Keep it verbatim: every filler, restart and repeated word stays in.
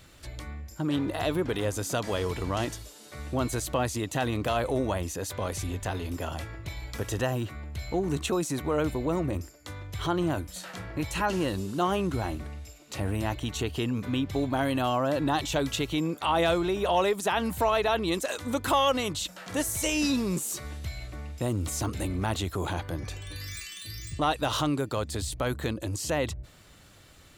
I mean, everybody has a Subway order, right? Once a spicy Italian guy, always a spicy Italian guy. But today, all the choices were overwhelming. Honey oat, Italian, nine grain, teriyaki chicken, meatball marinara, nacho chicken, aioli, olives and fried onions. The carnage! The scenes! Then something magical happened. Like the hunger gods had spoken and said,